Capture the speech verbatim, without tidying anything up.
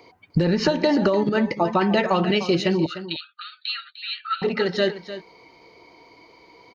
The resultant government-funded organization was the County of Clare Agricultural